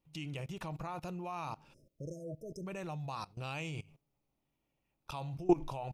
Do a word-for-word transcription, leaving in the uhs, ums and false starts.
จริงอย่างที่คำพระท่านว่าเราก็จะไม่ได้ลำบากไงคำพูดของ